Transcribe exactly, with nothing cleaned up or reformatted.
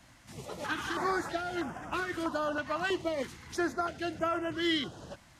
If she goes down, I go down, and believe me, she's not getting down on me.